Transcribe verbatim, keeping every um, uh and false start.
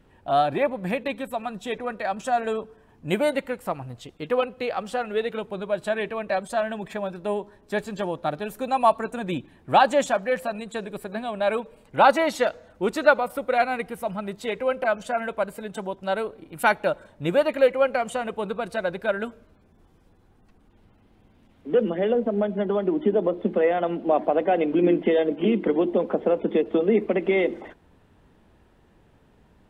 రేపు భేటీకి సంబంధించి ఎటువంటి అంశాలు నివేదికకు సంబంధించి ఎటువంటి అంశాలను నివేదికలో పొందుపరిచారు, ఎటువంటి అంశాలను ముఖ్యమంత్రితో చర్చించబోతున్నారు తెలుసుకుందాం. మా ప్రతినిధి రాజేష్ అప్డేట్స్ అందించేందుకు సిద్ధంగా ఉన్నారు. రాజేష్, ఉచిత బస్సు ప్రయాణానికి సంబంధించి ఎటువంటి అంశాలను పరిశీలించబోతున్నారు? ఇన్ఫాక్ట్ నివేదికలో ఎటువంటి అంశాలను పొందుపరిచారు అధికారులు? అంటే మహిళలకు సంబంధించినటువంటి ఉచిత బస్సు ప్రయాణం పథకాన్ని ఇంప్లిమెంట్ చేయడానికి ప్రభుత్వం కసరత్తు చేస్తుంది. ఇప్పటికే